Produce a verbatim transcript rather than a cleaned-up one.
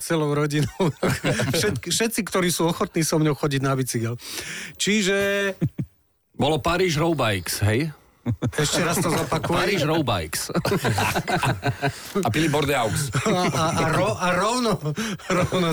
celou rodinou. Všetci, všetci, ktorí sú ochotní so mnou chodiť na bicykel. Čiže... Bolo Paríž Row Bikes, hej? Ešte raz to zopakujem. Paríž Row Bikes. A pili Bordeaux. A, a, a, ro, a rovno, rovno